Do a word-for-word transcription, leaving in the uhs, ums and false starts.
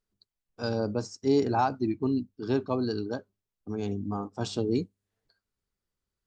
آه بس ايه، العقد بيكون غير قابل للإلغاء، تمام؟ يعني ما ينفعش تلغيه.